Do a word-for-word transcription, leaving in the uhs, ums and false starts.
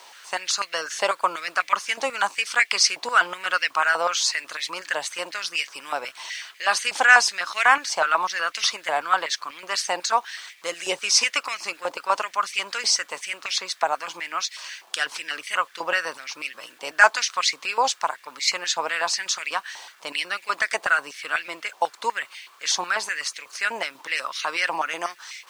descenso del cero coma noventa por ciento y una cifra que sitúa el número de parados en tres mil trescientos diecinueve. Las cifras mejoran si hablamos de datos interanuales, con un descenso del diecisiete coma cincuenta y cuatro por ciento y setecientos seis parados menos que al finalizar octubre de dos mil veinte. Datos positivos para comisiones obreras en Soria, teniendo en cuenta que tradicionalmente octubre es un mes de destrucción de empleo. Javier Moreno,